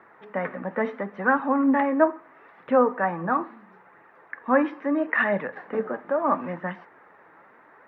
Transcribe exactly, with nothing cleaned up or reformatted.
私たちは本来の教会の本質に帰るということを目指して